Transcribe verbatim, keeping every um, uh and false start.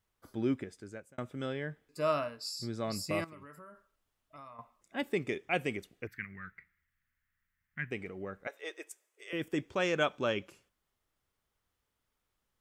Lucas. Does that sound familiar? It does. He was on Sea Buffy. on the River? Oh. I think it. I think it's it's gonna work. I think it'll work. It, it's if they play it up like